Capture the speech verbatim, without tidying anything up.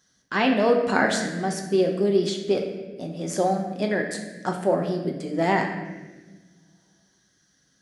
I knowed Parson must be a goodish bit in his own innards afore he would do that.